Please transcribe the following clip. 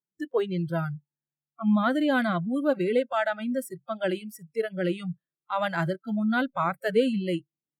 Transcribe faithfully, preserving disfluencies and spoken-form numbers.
போய் நின்றான். அம்மாதிரியான அபூர்வ வேலைப்பாடமைந்த சிற்பங்களையும் சித்திரங்களையும் அவன் அதற்கு முன்னால் பார்த்ததே இல்லை.